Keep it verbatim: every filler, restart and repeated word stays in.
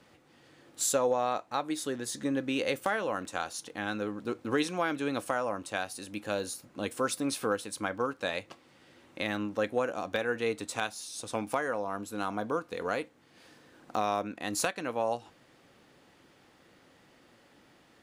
So uh, obviously this is going to be a fire alarm test, and the, the, the reason why I'm doing a fire alarm test is because, like, first things first, it's my birthday, and like what a better day to test some fire alarms than on my birthday, right? Um, and second of all,